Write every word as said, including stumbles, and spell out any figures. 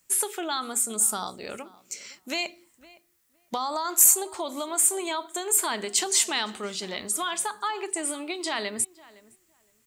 sıfırlanmasını sağlıyorum. Ve bağlantısını, kodlamasını yaptığınız halde çalışmayan projeleriniz varsa Aygıt Yazılım güncellemesi